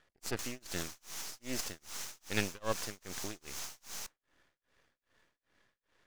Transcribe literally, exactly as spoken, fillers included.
suffused him, seized him, and enveloped him completely.